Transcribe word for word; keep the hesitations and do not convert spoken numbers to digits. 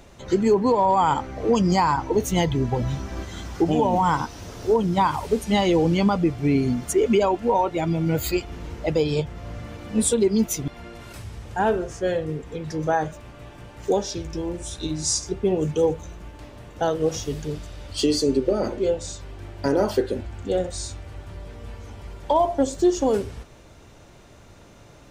Ebi obi wo a wonya obetimi ade oboni. Obi wo a wonya obetimi aye oniema bebre. Ti bia obi wo de amemrefe ebeye. Nso le meeting. I have a friend in Dubai. What she does is sleeping with dog. That's what she do. She's in Dubai? Yes. An African? Yes. Oh, prostitution.